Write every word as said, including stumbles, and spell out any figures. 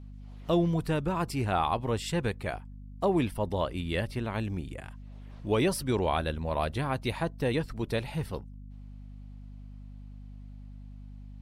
أو متابعتها عبر الشبكة أو الفضائيات العلمية، ويصبر على المراجعة حتى يثبت الحفظ.